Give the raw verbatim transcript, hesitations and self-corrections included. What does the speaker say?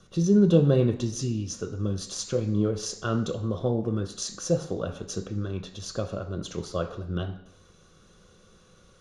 It is in the domain of disease that the most strenuous and, on the whole, the most successful efforts have been made to discover a menstrual cycle in men.